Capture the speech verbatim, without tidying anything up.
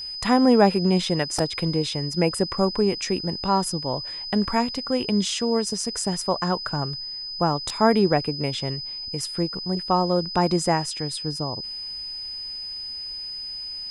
Timely recognition of such conditions makes appropriate treatment possible and practically ensures a successful outcome, while tardy recognition is frequently followed by disastrous results.